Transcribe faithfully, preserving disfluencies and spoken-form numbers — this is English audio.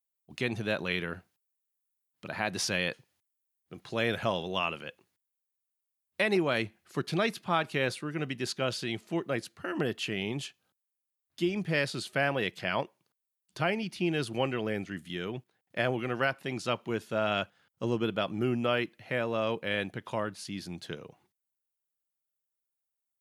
We'll get into that later. But I had to say it. Been playing a hell of a lot of it. Anyway, for tonight's podcast, we're going to be discussing Fortnite's permanent change, Game Pass's family account, Tiny Tina's Wonderlands review, and we're going to wrap things up with uh, a little bit about Moon Knight, Halo, and Picard Season two.